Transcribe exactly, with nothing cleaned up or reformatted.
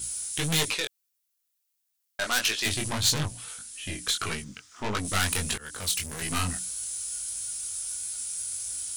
Give me a kiss. I'm agitated myself, she exclaimed, falling back into her customary manner.